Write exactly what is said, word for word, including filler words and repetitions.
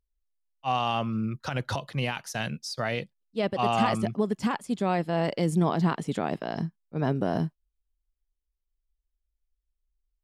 um, kind of Cockney accents, right? Yeah, but the taxi, um, well, the taxi driver is not a taxi driver, remember?